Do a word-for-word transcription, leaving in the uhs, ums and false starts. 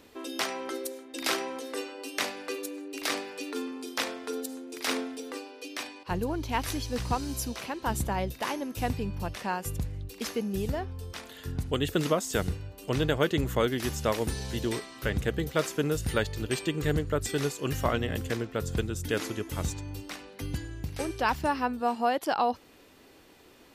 Hallo und herzlich willkommen zu Camperstyle, deinem Camping-Podcast. Ich bin Nele. Und ich bin Sebastian. Und in der heutigen Folge geht es darum, wie du deinen Campingplatz findest, vielleicht den richtigen Campingplatz findest und vor allen Dingen einen Campingplatz findest, der zu dir passt. Und dafür haben wir heute auch